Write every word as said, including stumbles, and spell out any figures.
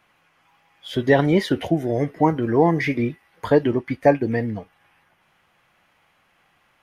Ce dernier se trouve au rond-point de Lōangiri, près de l'hôpital de même nom.